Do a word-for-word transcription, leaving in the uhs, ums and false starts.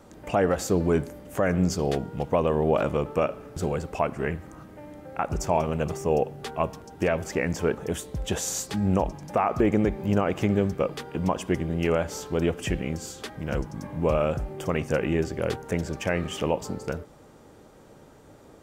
play wrestle with friends or my brother or whatever, but it was always a pipe dream. At the time, I never thought I'd be able to get into it. It was just not that big in the United Kingdom, but much bigger in the U S, where the opportunities, you know, were twenty, thirty years ago. Things have changed a lot since then.